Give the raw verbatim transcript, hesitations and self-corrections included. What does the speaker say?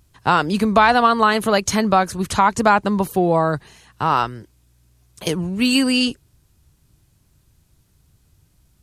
Um, you can buy them online for like ten bucks. We've talked about them before. Um, it really